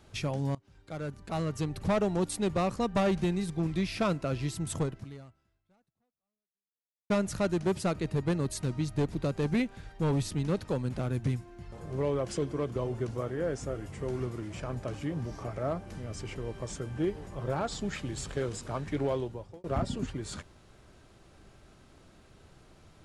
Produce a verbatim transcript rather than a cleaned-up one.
შაულა კალაძემ თქვა, რომ ოცნება ახლა ბაიდენის გუნდის შანტაჟის მსხვერპლია. განცხადებებს აკეთებენ ოცნების დეპუტატები, მოვისმინოთ კომენტარები. უბრალოდ აბსოლუტურად გაუგებარია, ეს არის ჩვეულებრივი შანტაჟი, მუქარა, მე ასე შევაფასებდი. რას უშლის ხელს გამჭვირვალობა ხო? რას უშლის